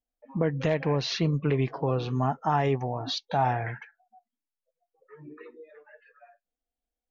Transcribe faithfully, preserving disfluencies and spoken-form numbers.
But that was simply because I was tired.